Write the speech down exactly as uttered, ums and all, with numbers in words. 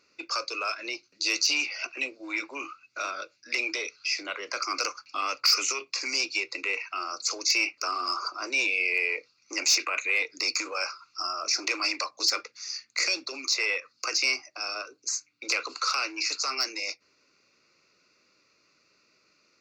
Patula ani jeji ani Uyghur lingde shunareta kandaro chuzo tumi getinde chochi ta ani nyamshi barre legiwa shunde mai bakusap kön domche pajin yakub kha nishu tsangane